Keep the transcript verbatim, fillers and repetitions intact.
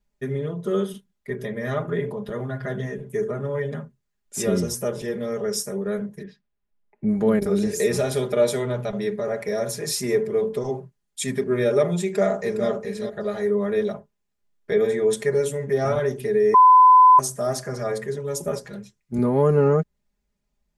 diez minutos que tenés hambre y encontrar una calle que es la novena y vas a Sí, estar lleno de restaurantes. bueno, Entonces, listo. esa es otra zona también para quedarse. Si de pronto, si tu prioridad es la música, el norte, es acá la Jairo Varela. Pero si vos querés rumbear y querés las tascas, ¿sabes qué son las tascas? No, no, no.